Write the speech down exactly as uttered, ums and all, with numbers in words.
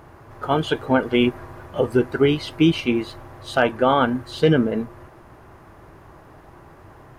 Consequently, of the three species, Saigon cinnamon